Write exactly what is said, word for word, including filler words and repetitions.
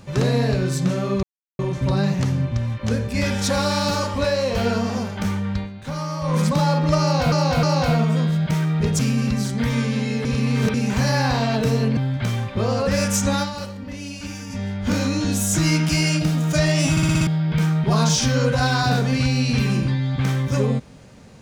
There's no plan. The guitar player calls my bluff. It's he's really had it, but it's not me who's seeking fame. Why should I be the